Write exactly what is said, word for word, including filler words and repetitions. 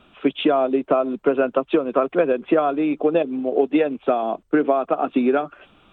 uffiċjali tal-preżentazzjoni tal-kredenzjali jkun hemm udjenza privata qasira